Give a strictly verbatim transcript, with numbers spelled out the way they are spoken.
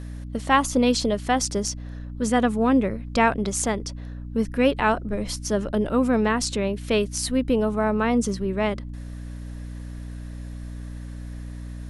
The fascination of Festus was that of wonder, doubt, and dissent, with great outbursts of an overmastering faith sweeping over our minds as we read.